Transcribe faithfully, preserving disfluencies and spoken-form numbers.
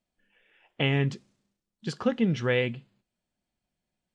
And just click and drag